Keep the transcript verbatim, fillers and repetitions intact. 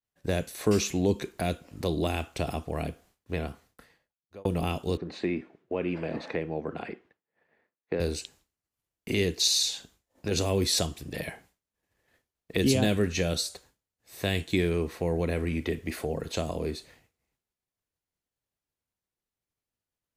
that first look at the laptop where I, you know, go into Outlook and see what emails came overnight. Because it's, there's always something there. It's yeah. never just thank you for whatever you did before. It's always,